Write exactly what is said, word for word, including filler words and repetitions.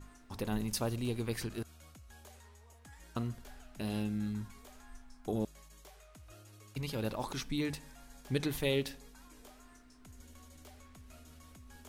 der dann in die zweite Liga gewechselt ist. Ähm, oh, nicht, aber der hat auch gespielt. Mittelfeld.